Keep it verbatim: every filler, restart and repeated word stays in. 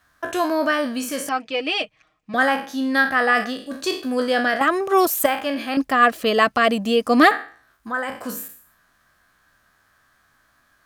automobile विशेषज्ञले मलाई किन्नका लागि उचित मूल्यमा राम्रो सेकेन्ड ह्यान्ड कार फेला पारिदिएकोमा मलाई खुसी